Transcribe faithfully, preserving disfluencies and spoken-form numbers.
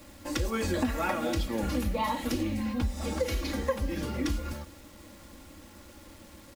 It was just loud. That's wrong. It's gassy.